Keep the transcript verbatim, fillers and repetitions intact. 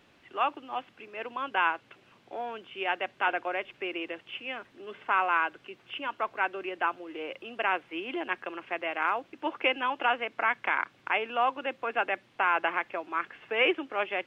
logo no nosso primeiro mandato, onde a deputada Gorete Pereira tinha nos falado que tinha a Procuradoria da Mulher em Brasília, na Câmara Federal, e por que não trazer para cá? Aí logo depois a deputada Raquel Marques fez um projeto